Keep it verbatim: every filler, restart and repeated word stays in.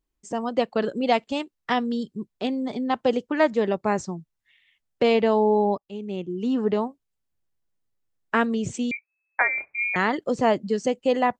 Estamos de acuerdo. Mira que a mí en, en la película yo lo paso, pero en el libro a mí sí, o sea, yo sé que la